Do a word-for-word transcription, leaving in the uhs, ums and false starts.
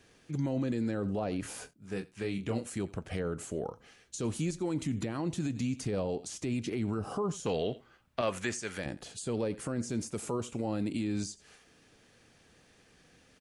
moment in their life that they don't feel prepared for. So he's going to, down to the detail, stage a rehearsal of this event. So like, for instance, the first one is